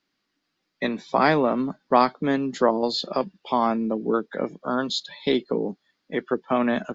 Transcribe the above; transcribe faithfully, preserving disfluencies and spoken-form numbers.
In "Phylum", Rockman draws upon the work of Ernst Haeckel, a proponent of